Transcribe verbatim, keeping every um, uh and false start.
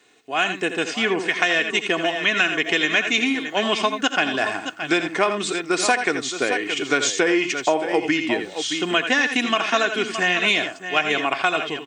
وأنت تسير في حياتك مؤمنا بكلمته ومصدقا لها. Then comes the second stage, the stage of obedience. ثم تأتي المرحلة الثانية وهي مرحلة